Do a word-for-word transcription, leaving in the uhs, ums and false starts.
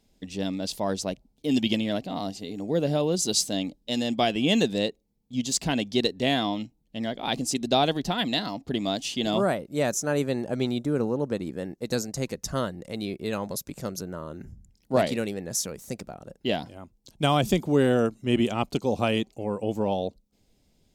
Jim, as far as like in the beginning, you're like, oh, you know, where the hell is this thing? And then by the end of it, you just kind of get it down, and you're like, oh, I can see the dot every time now, pretty much, you know? Right. Yeah, it's not even, I mean, you do it a little bit even. It doesn't take a ton, and you it almost becomes a non, right. Like you don't even necessarily think about it. Yeah. Yeah. Now, I think where maybe optical height or overall